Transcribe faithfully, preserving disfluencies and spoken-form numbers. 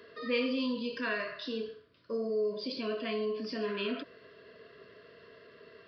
Verde indica que o sistema está em funcionamento.